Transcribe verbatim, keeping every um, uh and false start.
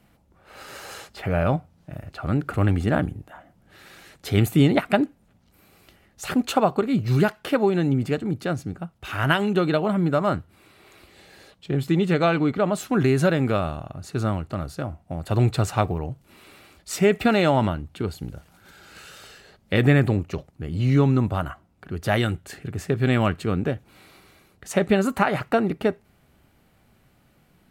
제가요, 예, 저는 그런 이미지는 아닙니다. 제임스 딘은 약간 상처받고 이렇게 유약해 보이는 이미지가 좀 있지 않습니까? 반항적이라고는 합니다만, 제임스 딘이 제가 알고 있기로 아마 스물네 살인가 세상을 떠났어요. 어, 자동차 사고로. 세 편의 영화만 찍었습니다. 에덴의 동쪽, 네, 이유 없는 반항, 그리고 자이언트, 이렇게 세 편의 영화를 찍었는데, 세 편에서 다 약간 이렇게